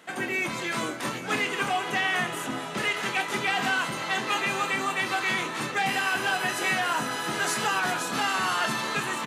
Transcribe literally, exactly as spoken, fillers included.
We need you. We need you to go dance. We need you to get together and boogie, woogie, woogie, boogie. Radar Love is here. The star of stars. This is